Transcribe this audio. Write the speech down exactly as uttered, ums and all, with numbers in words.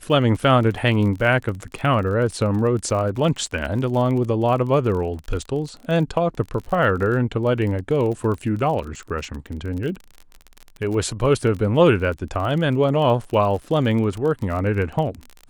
Fleming found it hanging back of the counter at some roadside lunch stand along with a lot of other old pistols, and talked the proprietor into letting it go for a few dollars, Gresham continued. It was supposed to have been loaded at the time and went off while Fleming was working on it at home.